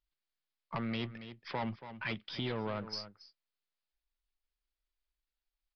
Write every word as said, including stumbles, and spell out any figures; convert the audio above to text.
are made from IKEA rugs.